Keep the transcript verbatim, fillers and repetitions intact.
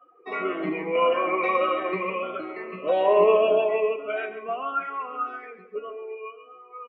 to the world. Open my eyes to the world.